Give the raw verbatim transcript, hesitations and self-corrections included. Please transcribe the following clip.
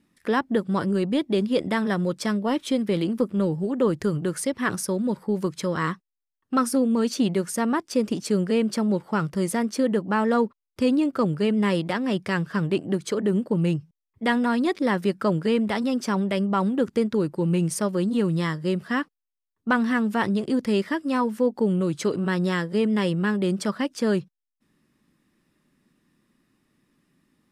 Club được mọi người biết đến hiện đang là một trang web chuyên về lĩnh vực nổ hũ đổi thưởng được xếp hạng số một khu vực châu Á. Mặc dù mới chỉ được ra mắt trên thị trường game trong một khoảng thời gian chưa được bao lâu, thế nhưng cổng game này đã ngày càng khẳng định được chỗ đứng của mình. Đáng nói nhất là việc cổng game đã nhanh chóng đánh bóng được tên tuổi của mình so với nhiều nhà game khác. Bằng hàng vạn những ưu thế khác nhau vô cùng nổi trội mà nhà game này mang đến cho khách chơi.